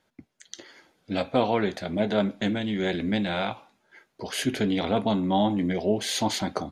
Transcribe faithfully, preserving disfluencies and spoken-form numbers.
La parole est à Madame Emmanuelle Ménard, pour soutenir l'amendement numéro cent cinquante.